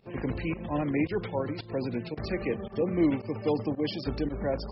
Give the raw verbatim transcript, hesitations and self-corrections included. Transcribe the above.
to compete on a major party's presidential ticket. The move fulfills the wishes of Democrats